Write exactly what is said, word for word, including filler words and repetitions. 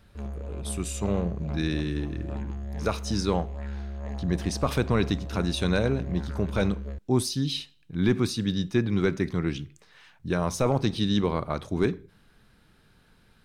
Ce sont des artisans qui maîtrisent parfaitement les techniques traditionnelles, mais qui comprennent aussi les possibilités de nouvelles technologies. Il y a un savant équilibre à trouver.